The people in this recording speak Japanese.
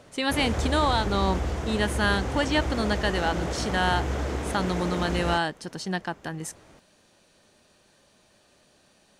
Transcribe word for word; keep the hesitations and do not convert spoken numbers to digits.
すいません、昨日はあの飯田さん、工事アップの中ではあの岸田さんのモノマネはちょっとしなかったんです